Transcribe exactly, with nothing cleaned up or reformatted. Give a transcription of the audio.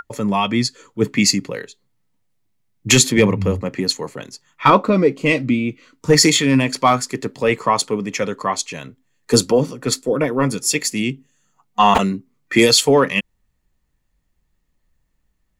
in lobbies with P C players just to be able to play with my P S four friends. How come it can't be PlayStation and Xbox get to play crossplay with each other cross-gen? Because both because Fortnite runs at sixty on P S four and